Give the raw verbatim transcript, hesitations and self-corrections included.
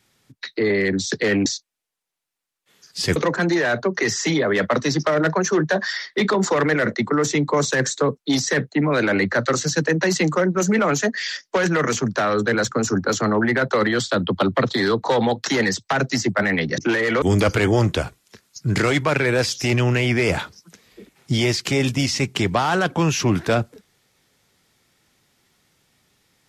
el, el sí. otro candidato que sí había participado en la consulta y conforme el artículo cinco, sexto y séptimo de la ley catorce setenta y cinco del dos mil once, pues los resultados de las consultas son obligatorios tanto para el partido como quienes participan en ellas. Léelo. Segunda pregunta. Roy Barreras tiene una idea y es que él dice que va a la consulta